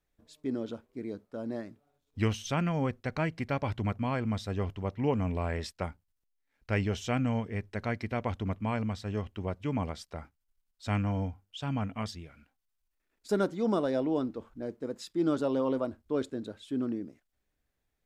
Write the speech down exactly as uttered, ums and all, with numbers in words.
Spinoza kirjoittaa näin. Jos sanoo, että kaikki tapahtumat maailmassa johtuvat luonnonlaeista, tai jos sanoo, että kaikki tapahtumat maailmassa johtuvat Jumalasta, sanoo saman asian. Sanat Jumala ja luonto näyttävät Spinozalle olevan toistensa synonyymejä.